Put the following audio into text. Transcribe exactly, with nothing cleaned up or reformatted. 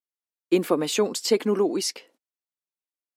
Informationsteknologisk.